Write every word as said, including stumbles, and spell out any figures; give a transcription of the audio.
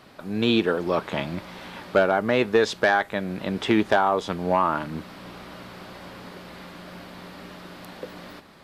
neater looking. But I made this back in, in two thousand one.